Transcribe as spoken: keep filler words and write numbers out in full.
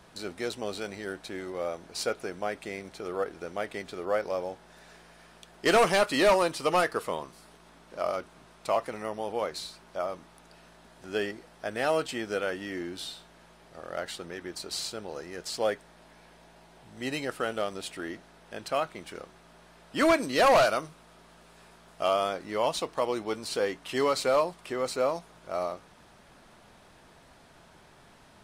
of gizmos in here to um, set the mic gain to the right, the mic gain to the right level. You don't have to yell into the microphone. Uh, talk in a normal voice. Um, the analogy that I use, or actually maybe it's a simile, it's like meeting a friend on the street and talking to him. You wouldn't yell at him. Uh, you also probably wouldn't say Q S L, Q S L. Uh,